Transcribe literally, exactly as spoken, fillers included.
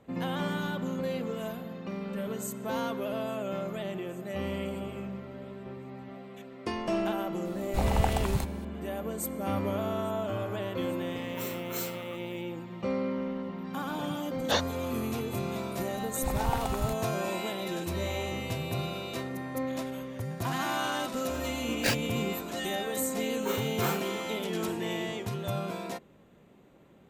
I believe that there is power in your name. I believe there is power in your name. I believe there is power in your name. I believe there is healing in your name, Lord.